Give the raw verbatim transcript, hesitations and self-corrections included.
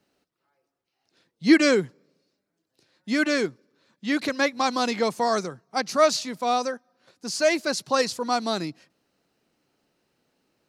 You do. You do. You can make my money go farther. I trust you, Father. The safest place for my money